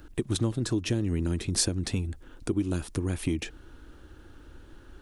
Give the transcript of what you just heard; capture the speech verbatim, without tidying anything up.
It was not until January nineteen seventeen that we left the refuge.